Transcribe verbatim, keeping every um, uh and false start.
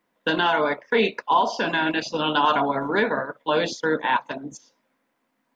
The Nottawa Creek, also known as the Nottawa River, flows through Athens.